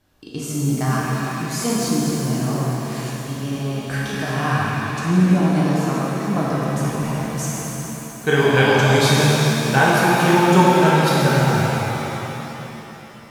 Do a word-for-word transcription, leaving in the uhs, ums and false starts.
있습니다. 육 센티미터예요. 이게 크기가 정육병원에 가서 한 번 더 검사를 받아보세요. 그리고 백호정희 씨는 난소 기형종이라는 진단을